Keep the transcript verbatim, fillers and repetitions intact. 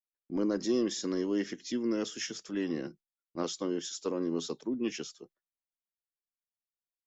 Мы надеемся на его эффективное осуществление на основе всестороннего сотрудничества.